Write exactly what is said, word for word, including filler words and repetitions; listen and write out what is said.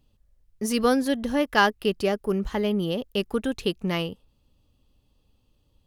জীৱনযুদ্ধই কাক কেতিয়া কোনফালে নিয়ে একোটো ঠিক নাই